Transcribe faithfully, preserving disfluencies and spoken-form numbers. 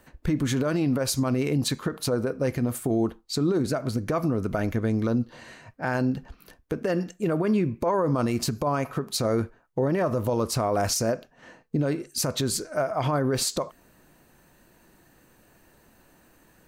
people should only invest money into crypto that they can afford to lose. That was the governor of the Bank of England. And but then, you know, when you borrow money to buy crypto or any other volatile asset, you know, such as a high risk stock,